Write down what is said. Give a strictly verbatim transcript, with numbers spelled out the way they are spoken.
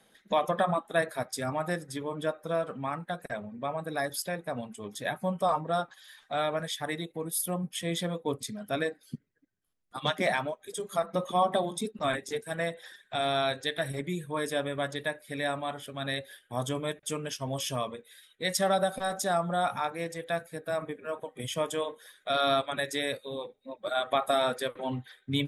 কতটা মাত্রায় খাচ্ছি, আমাদের জীবনযাত্রার মানটা কেমন বা আমাদের লাইফস্টাইল কেমন চলছে। এখন তো আমরা আহ, মানে শারীরিক পরিশ্রম সেই হিসেবে করছি না, তাহলে আমাকে এমন কিছু খাদ্য খাওয়াটা উচিত নয় যেখানে আহ, যেটা হেভি হয়ে যাবে বা যেটা খেলে আমার স- মানে হজমের জন্য সমস্যা হবে। এছাড়া দেখা যাচ্ছে আমরা আগে যেটা খেতাম বিভিন্ন রকম ভেষজ আহ, মানে যে ও, ও, আহ, পাতা, যেমন নিম